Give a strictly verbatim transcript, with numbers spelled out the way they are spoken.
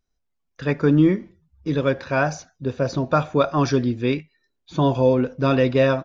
Très connu, il retrace, de façon parfois enjolivée, son rôle dans les guerres